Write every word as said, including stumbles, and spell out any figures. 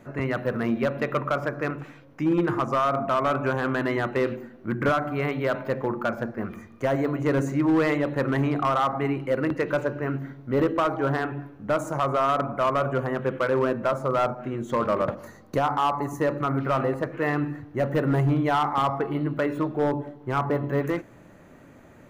हैं या फिर नहीं, ये आप चेकआउट कर सकते हैं। तीन हजार डॉलर जो है मैंने यहाँ पे विड्रॉ किए हैं, ये आप चेकआउट कर सकते हैं क्या ये मुझे रिसीव हुए हैं या फिर नहीं। और आप मेरी अर्निंग चेक कर सकते हैं, मेरे पास जो है दस हजार डॉलर जो है यहाँ पे पड़े हुए हैं, दस हजार तीन सौ डॉलर। क्या आप इससे अपना विड्रॉ ले सकते हैं या फिर नहीं, या आप इन पैसों को यहाँ पे ट्रेडिंग